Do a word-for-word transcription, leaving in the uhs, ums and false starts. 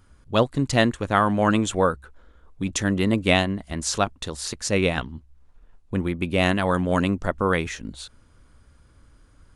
Well content with our morning's work, we turned in again and slept till six a m, when we began our morning preparations.